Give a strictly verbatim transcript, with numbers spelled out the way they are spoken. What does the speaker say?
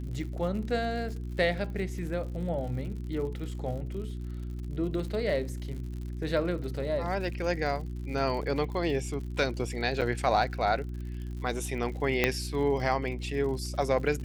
De Quanta Terra Precisa um Homem e Outros Contos, do Dostoiévski. Você já leu Dostoiévski? Olha, que legal. Não, eu não conheço tanto, assim, né? Já ouvi falar, é claro. Mas, assim, não conheço realmente os, as obras